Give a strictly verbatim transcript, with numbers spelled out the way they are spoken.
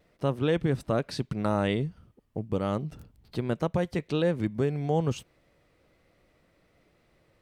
Τα βλέπει αυτά, ξυπνάει ο Μπραντ και μετά πάει και κλέβει, μπαίνει μόνος του.